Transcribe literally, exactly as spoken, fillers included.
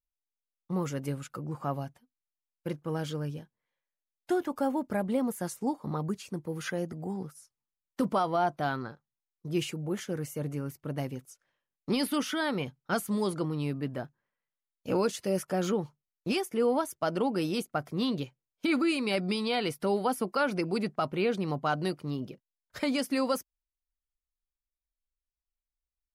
«Может, девушка глуховата», — предположила я. «Тот, у кого проблемы со слухом, обычно повышает голос». «Туповата она», — еще больше рассердилась продавец. «Не с ушами, а с мозгом у нее беда. И вот что я скажу. Если у вас с подругой есть по книге, и вы ими обменялись, то у вас у каждой будет по-прежнему по одной книге. А если у вас